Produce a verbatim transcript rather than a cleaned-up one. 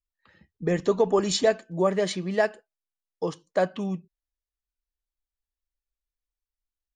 Bertoko poliziak, guardia zibilak, ostatutikoek eta epaileek ere parte hartu zuten.